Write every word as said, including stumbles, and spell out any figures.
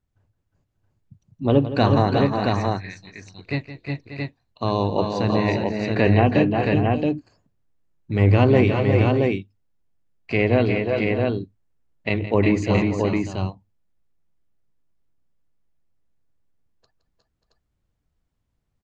मतलब कहाँ है, कहाँ है, ओके। ऑप्शन है कर्नाटक, कर्नाटक, मेघालय, मेघालय, केरल, केरल, एंड ओडिशा, ओडिशा।